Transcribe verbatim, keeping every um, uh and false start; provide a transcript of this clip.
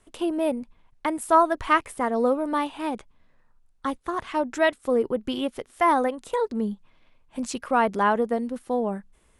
came in and saw the pack saddle over my head. I thought how dreadful it would be if it fell and killed me, and she cried louder than before.